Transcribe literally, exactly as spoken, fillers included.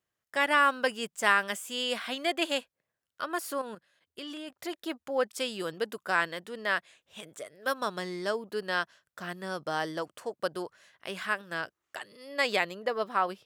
ꯀꯔꯥꯝꯕꯒꯤ ꯆꯥꯡ ꯑꯁꯤ ꯍꯩꯅꯗꯦꯍꯦ, ꯑꯃꯁꯨꯡ ꯏꯂꯦꯛꯇ꯭ꯔꯤꯛꯀꯤ ꯄꯣꯠ ꯆꯩ ꯌꯣꯟꯕ ꯗꯨꯀꯥꯟ ꯑꯗꯨꯅ ꯍꯦꯟꯖꯟꯕ ꯃꯃꯜ ꯂꯧꯗꯨꯅ ꯀꯥꯟꯅꯕ ꯂꯧꯊꯣꯛꯄꯗꯨ ꯑꯩꯍꯥꯛꯅ ꯀꯟꯅ ꯌꯥꯅꯤꯡꯗꯕ ꯐꯥꯎꯢ ꯫